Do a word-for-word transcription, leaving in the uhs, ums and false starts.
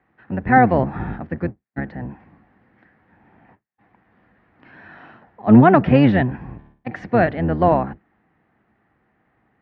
from the parable of the Good Samaritan. On one occasion, an expert in the law